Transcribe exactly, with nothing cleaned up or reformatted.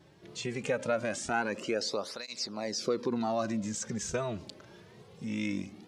Tive que atravessar aqui à sua frente, mas foi por uma ordem de inscrição e